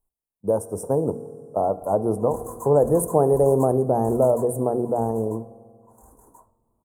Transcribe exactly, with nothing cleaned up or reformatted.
that's sustainable. I, I just don't. Well, at this point, it ain't money buying love, it's money buying